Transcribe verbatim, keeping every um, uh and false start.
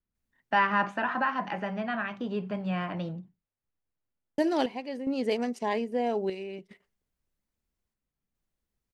فبصراحة بقى هبقى زنانة معاكي جدا يا اماني. استنى ولا حاجة، زني زي ما انت عايزة و...